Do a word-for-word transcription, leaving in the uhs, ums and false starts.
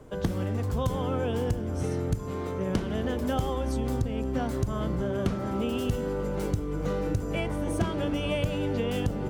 Joining the chorus, they're running a note to make the harmony. It's the song of the angels.